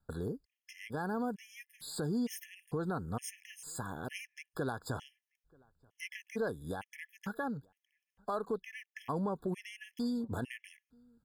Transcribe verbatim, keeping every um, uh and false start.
गानामा सही खोज्न न साह्रै लाग्छ र या थकान अर्को ठाउँमा पुगी भन्ने